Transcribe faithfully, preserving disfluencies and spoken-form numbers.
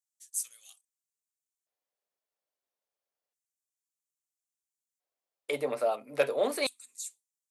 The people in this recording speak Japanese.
それは。え、でもさ、だって温泉行くんでしょ？